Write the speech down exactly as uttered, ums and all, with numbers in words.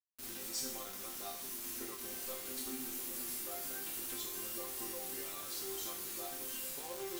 Esa semana dato, pero como tal, estoy en la disputa sobre Colombia hace dos años largos.